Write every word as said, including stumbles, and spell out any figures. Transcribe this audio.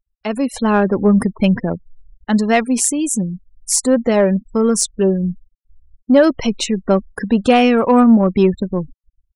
Every flower that one could think of, and of every season, stood there in fullest bloom. No picture book could be gayer or more beautiful.